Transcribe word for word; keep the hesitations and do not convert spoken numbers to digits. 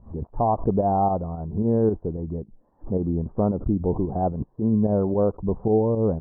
get talked about on here, so they get maybe in front of people who haven't seen their work before. And